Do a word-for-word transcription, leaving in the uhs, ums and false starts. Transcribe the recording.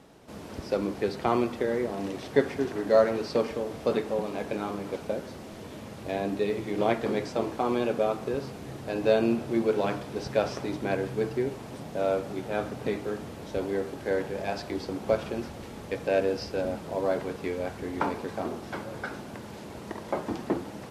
Some of his commentary on the scriptures regarding the social, political, and economic effects. And uh, if you'd like to make some comment about this, and then we would like to discuss these matters with you. Uh, we have the paper, so we are prepared to ask you some questions, if that is uh, all right with you after you make your comments.